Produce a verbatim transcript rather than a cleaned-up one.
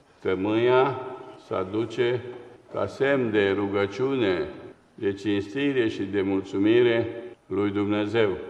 Tămâia se aduce ca semn de rugăciune, de cinstire și de mulțumire lui Dumnezeu.